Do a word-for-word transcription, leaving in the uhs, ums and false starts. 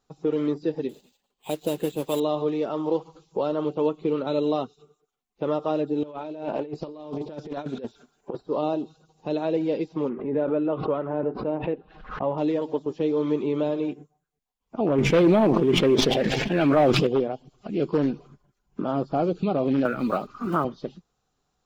مؤثر من سحره حتى كشف الله لي أمره وأنا متوكل على الله، كما قال جل وعلا: أليس الله بكاف عبده. والسؤال: هل علي إثم إذا بلغت عن هذا الساحر، أو هل ينقص شيء من إيماني؟ أول شيء ما هو كل شيء سحر، الأمراض كثيرة، قد يكون ما أصابك مرض من الأمراض ما هو سحر.